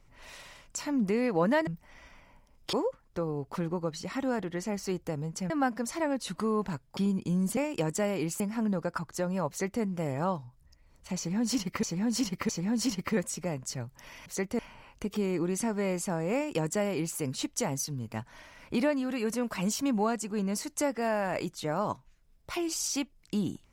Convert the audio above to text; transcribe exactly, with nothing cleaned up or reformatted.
참 늘 원하는 또 굴곡 없이 하루하루를 살 수 있다면 참 만큼 사랑을 주고받고 긴 인생 여자의 일생 항로가 걱정이 없을 텐데요. 사실 현실이 그 현실이 그 현실이 그렇지가 않죠. 없을 테 특히 우리 사회에서의 여자의 일생 쉽지 않습니다. 이런 이유로 요즘 관심이 모아지고 있는 숫자가 있죠. 팔십이.